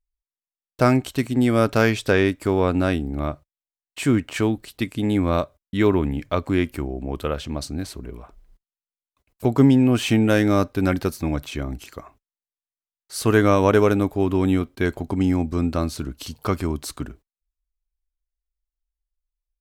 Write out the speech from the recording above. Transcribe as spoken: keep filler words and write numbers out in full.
短期的には大した影響はないが、中長期的には世論に悪影響をもたらしますね、それは。国民の信頼があって成り立つのが治安機関。それが我々の行動によって国民を分断するきっかけを作る。